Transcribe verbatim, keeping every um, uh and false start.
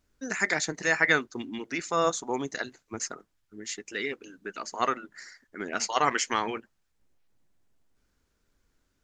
كل حاجة عشان تلاقي حاجة نظيفة سبعمية ألف مثلا، مش هتلاقيها بال- بالأسعار ال... أسعارها مش معقولة.